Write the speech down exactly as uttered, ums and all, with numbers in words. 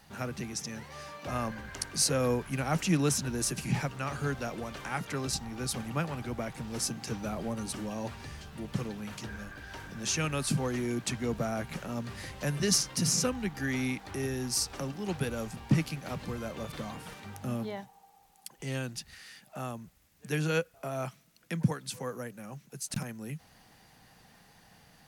How to Take a Stand. Um, so, you know, after you listen to this, if you have not heard that one, after listening to this one, you might want to go back and listen to that one as well. We'll put a link in the in the show notes for you to go back. Um, and this, to some degree, is a little bit of picking up where that left off. Um, yeah. And um, there's a uh, importance for it right now. It's timely.